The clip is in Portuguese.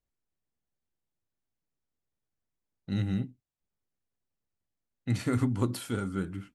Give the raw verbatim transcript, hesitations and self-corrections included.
Uhum. Eu boto fé, velho.